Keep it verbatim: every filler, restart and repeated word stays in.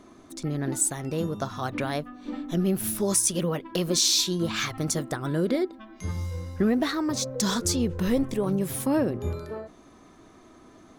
afternoon on a Sunday with a hard drive and being forced to get whatever she happened to have downloaded? Remember how much data you burned through on your phone?